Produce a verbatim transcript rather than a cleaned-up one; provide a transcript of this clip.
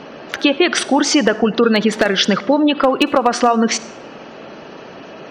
В Кефе экскурсии до культурно-гістарычных помнікаў і праваслаўных